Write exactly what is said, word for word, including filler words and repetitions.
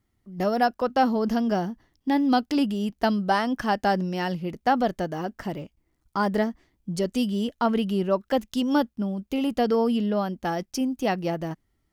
ಡವರಾಕ್ಕೊತ ಹೋದ್ಹಂಗ ನನ್ ಮಕ್ಳಿಗಿ ತಮ್ ಬ್ಯಾಂಕ್ ಖಾತಾದ್ ಮ್ಯಾಲ್ ಹಿಡ್ತ ಬರ್ತದ ಖರೇ ಆದ್ರ ಜೊತಿಗಿ ಅವ್ರಿಗಿ ರೊಕ್ಕದ್ ಕಿಮ್ಮತ್ನೂ ತಿಳಿತದೋ ಇಲ್ಲೊ ಅಂತ ಚಿಂತ್ಯಾಗ್ಯಾದ.